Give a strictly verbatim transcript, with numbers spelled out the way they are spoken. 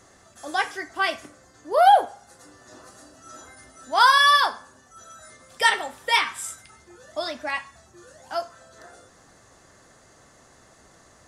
Electric pipe. Woo! Whoa! Gotta go fast. Holy crap. Oh.